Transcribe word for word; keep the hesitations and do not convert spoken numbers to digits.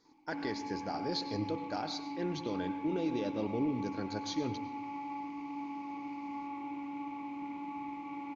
Aquestes dades, en tot cas, ens donen una idea del volum de transaccions